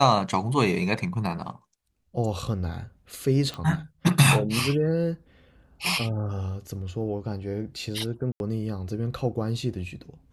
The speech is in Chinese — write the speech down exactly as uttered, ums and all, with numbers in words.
那找工作也应该挺困难的啊。哦，很难，非常难。我们这边，呃，怎么说？我感觉其实跟国内一样，这边靠关系的居多。